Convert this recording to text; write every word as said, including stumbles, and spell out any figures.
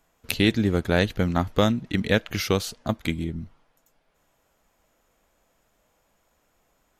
Paket lieber gleich beim Nachbarn im Erdgeschoss abgegeben.